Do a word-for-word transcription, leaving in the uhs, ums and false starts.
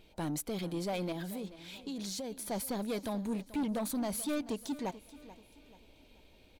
Pamster est déjà énervé. Il jette sa serviette en boule pile dans son assiette et quitte la...